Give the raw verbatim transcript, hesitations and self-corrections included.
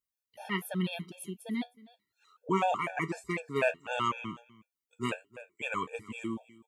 has so many empty seats in it? Well, I, I just think that, um, that, that, you know, if you